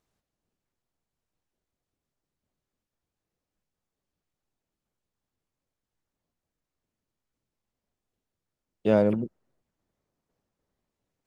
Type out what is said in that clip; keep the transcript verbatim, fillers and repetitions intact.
Yani bu-